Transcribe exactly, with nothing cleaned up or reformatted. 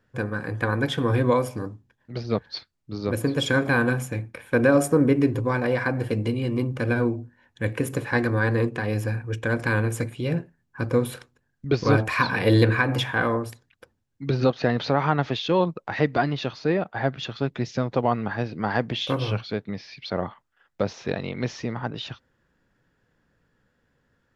انت ما انت ما عندكش موهبة اصلا. بالظبط بس انت بالظبط. اشتغلت على نفسك، فده اصلا بيدي انطباع لاي حد في الدنيا ان انت لو ركزت في حاجة معينة انت عايزها واشتغلت على نفسك فيها هتوصل، بالظبط وهتحقق اللي محدش حققه اصلا. بالظبط. يعني بصراحة أنا في الشغل أحب أني شخصية، أحب شخصية كريستيانو طبعا، ما أحس- ما أحبش طبعا. شخصية ميسي بصراحة. بس يعني ميسي ما حدش